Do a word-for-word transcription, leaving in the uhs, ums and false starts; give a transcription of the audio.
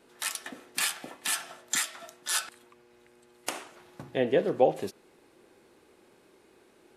And the other bolt is